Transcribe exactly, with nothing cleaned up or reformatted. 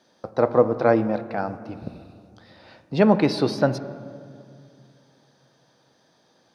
tra, proprio tra i mercanti. Diciamo che sostanzialmente